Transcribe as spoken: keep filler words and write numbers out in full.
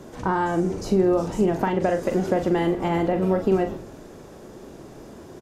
um, to you know find a better fitness regimen, and I've been working with